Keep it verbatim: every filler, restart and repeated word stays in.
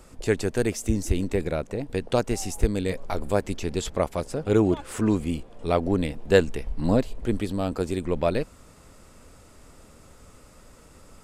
Cercetări extinse integrate pe toate sistemele acvatice de suprafață, râuri, fluvii, lagune, delte, mări, prin prisma încălzirii globale.